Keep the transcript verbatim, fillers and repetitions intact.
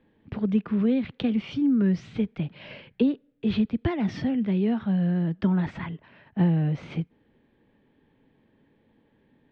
pour découvrir quel film c'était. Et, et j'étais pas la seule d'ailleurs euh, dans la salle. Euh, c'est